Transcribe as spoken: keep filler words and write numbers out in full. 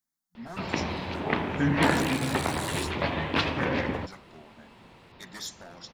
del Giappone ed esposta